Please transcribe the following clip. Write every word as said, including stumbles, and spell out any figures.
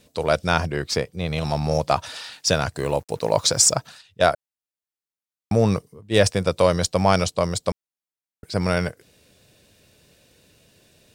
tulleet nähdyiksi, niin ilman muuta se näkyy lopputuloksessa. Ja mun viestintätoimisto, mainostoimisto, semmoinen